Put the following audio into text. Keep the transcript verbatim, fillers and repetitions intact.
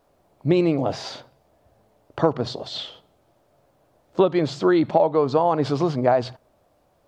meaningless, purposeless. Philippians three, Paul goes on. He says, listen, guys,